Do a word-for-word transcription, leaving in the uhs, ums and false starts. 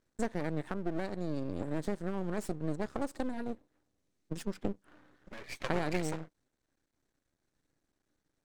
يعني الحمد لله يعني انا شايف ان هو مناسب بالنسبه لي، خلاص كمل عليه مفيش مشكله، حاجه عاديه يعني.